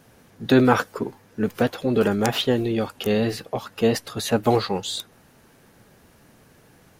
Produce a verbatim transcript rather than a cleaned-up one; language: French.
De Marco, le patron de la mafia new-yorkaise, orchestre sa vengeance.